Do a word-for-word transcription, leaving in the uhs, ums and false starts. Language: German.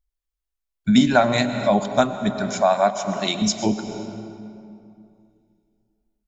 Wie lange braucht man mit dem Fahrrad von Regensburg